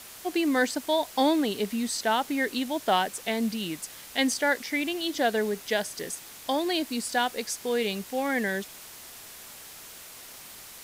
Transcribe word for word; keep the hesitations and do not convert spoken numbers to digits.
will be merciful only if you stop your evil thoughts and deeds and start treating each other with justice, only if you stop exploiting foreigners